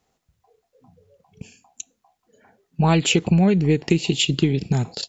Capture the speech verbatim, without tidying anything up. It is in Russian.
мальчик мой две тысячи девятнадцать